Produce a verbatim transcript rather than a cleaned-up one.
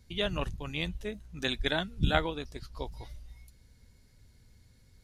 Orilla norponiente del Gran Lago de Texcoco.